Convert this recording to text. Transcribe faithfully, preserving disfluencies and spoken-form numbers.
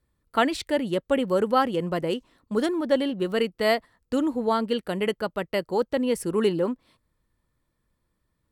கனிஷ்கர் எப்படி வருவார் என்பதை முதன்முதலில் விவரித்த துன்ஹுவாங்கில் கண்டெடுக்கப்பட்ட கோத்தனீய சுருளிலும்.